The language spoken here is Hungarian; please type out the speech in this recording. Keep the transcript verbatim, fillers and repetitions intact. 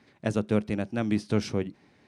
ez a történet nem biztos, hogy